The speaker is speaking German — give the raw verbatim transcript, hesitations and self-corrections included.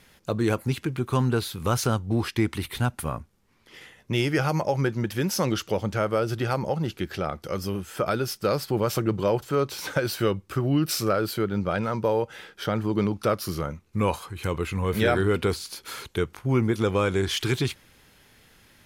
Aber ihr habt nicht mitbekommen, dass Wasser buchstäblich knapp war? Nee, wir haben auch mit, mit Winzern gesprochen teilweise, die haben auch nicht geklagt. Also für alles das, wo Wasser gebraucht wird, sei es für Pools, sei es für den Weinanbau, scheint wohl genug da zu sein. Noch, ich habe schon häufiger ja. gehört, dass der Pool mittlerweile strittig